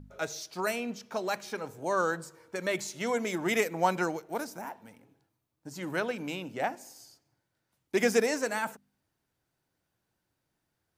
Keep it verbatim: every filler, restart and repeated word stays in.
a strange collection of words that makes you and me read it and wonder, what does that mean? Does he really mean yes? Because it is an affirmation.